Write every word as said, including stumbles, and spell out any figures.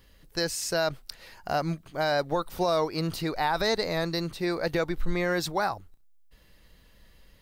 this uh, um, uh, workflow into Avid and into Adobe Premiere as well.